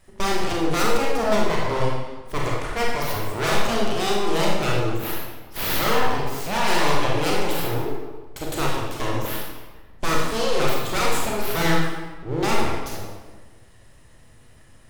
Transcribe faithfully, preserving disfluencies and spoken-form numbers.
and be ready deliberately for the purpose of writing in your hands. So inspiring the magician to take a case that he must trust himself never to.